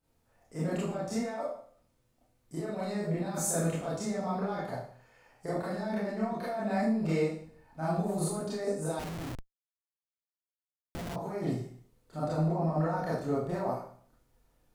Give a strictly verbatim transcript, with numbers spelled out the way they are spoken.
imetupatia, yeye mwenyewe binafsi ametupatia mamlaka ya kukanyaga nyoka na nge na nguvu zote za adui. Kwa kweli tunatambua mamlaka tuliyopewa